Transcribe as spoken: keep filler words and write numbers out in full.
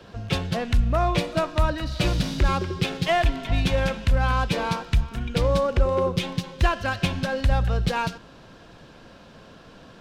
And most of all, you should not envy your brother. No, no, Jaja in the love of that.